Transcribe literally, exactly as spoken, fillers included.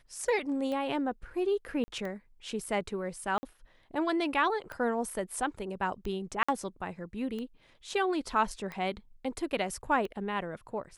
"Certainly I am a pretty creature," she said to herself, and when the gallant colonel said something about being dazzled by her beauty, she only tossed her head and took it as quite a matter of course.